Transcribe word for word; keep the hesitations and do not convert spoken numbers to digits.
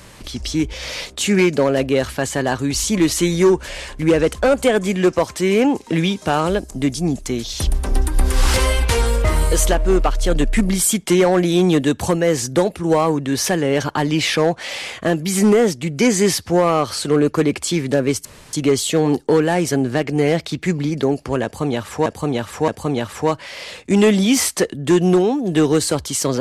Équipier tué dans la guerre face à la Russie, le C I O lui avait interdit de le porter. Lui parle de dignité. Cela peut partir de publicités en ligne, de promesses d'emploi ou de salaires alléchants. Un business du désespoir, selon le collectif d'investigation All Eyes on Wagner, qui publie donc pour la première fois, la première fois, la première fois, une liste de noms de ressortissants